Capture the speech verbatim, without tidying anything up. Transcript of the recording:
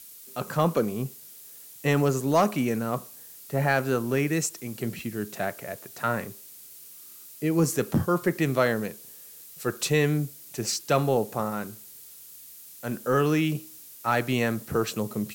a company and was lucky enough to have the latest in computer tech at the time. It was the perfect environment for Tim to stumble upon an early I B M personal computer.